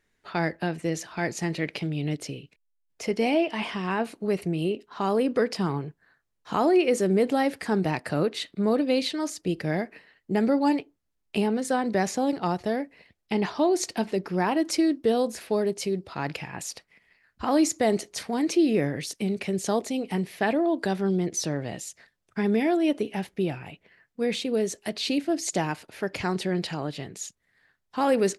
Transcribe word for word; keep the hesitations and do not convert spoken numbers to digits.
part of this heart-centered community. Today, I have with me Holly Bertone. Holly is a midlife comeback coach, motivational speaker, number one Amazon bestselling author, and host of the Gratitude Builds Fortitude podcast. Holly spent twenty years in consulting and federal government service, primarily at the F B I, where she was a chief of staff for counterintelligence. Holly was